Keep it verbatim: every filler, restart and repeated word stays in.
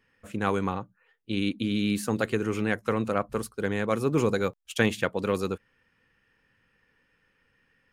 finały ma. I, i są takie drużyny jak Toronto Raptors, które miały bardzo dużo tego szczęścia po drodze do